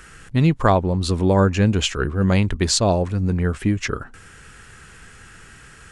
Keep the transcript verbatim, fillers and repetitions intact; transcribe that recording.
Many problems of large industry remain to be solved in the near future.